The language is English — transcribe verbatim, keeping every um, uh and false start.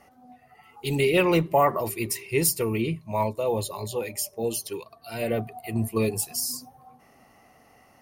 In the early part of its history, Malta was also exposed to Arab influences.